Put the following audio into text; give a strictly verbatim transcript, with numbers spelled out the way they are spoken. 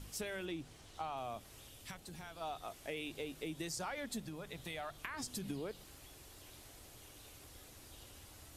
necessarily uh, have to have a, a, a, a desire to do it. If they are asked to do it,